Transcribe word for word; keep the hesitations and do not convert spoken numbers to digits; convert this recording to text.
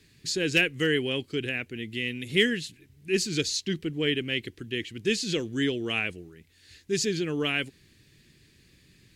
Says that very well could happen again. Here's this is a stupid way to make a prediction, but this is a real rivalry. This isn't a rivalry.